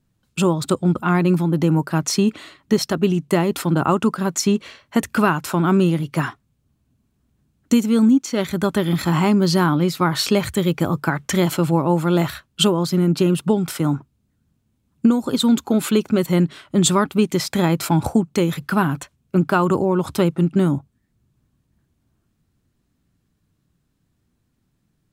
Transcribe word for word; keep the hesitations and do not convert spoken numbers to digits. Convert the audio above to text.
Zoals de ontaarding van de democratie, de stabiliteit van de autocratie, het kwaad van Amerika. Dit wil niet zeggen dat er een geheime zaal is waar slechterikken elkaar treffen voor overleg, zoals in een James Bond film. Nog is ons conflict met hen een zwart-witte strijd van goed tegen kwaad, een koude oorlog twee punt nul.